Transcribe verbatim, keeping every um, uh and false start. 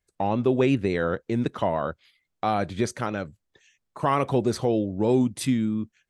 on the way there in the car uh, to just kind of chronicle this whole road to